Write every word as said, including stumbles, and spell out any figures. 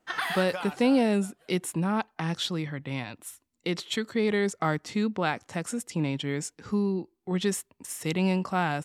But the thing is, it's not actually her dance. Its true creators are two Black Texas teenagers who were just sitting in class